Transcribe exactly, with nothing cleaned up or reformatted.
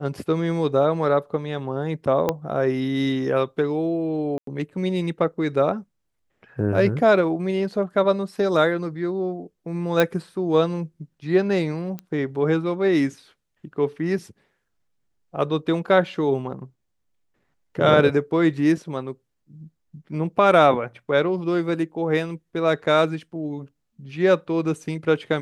Antes de eu me mudar, eu morava com a minha mãe e tal. Aí ela pegou meio que um menininho pra cuidar. Aí, Aham. cara, o menino só ficava no celular, eu não vi o, o moleque suando dia nenhum. Falei, vou resolver isso. O que que eu fiz? Adotei um cachorro, mano. Cara, Nossa. depois disso, mano, não parava. Tipo, eram os dois ali correndo pela casa, tipo, o dia todo assim, praticamente.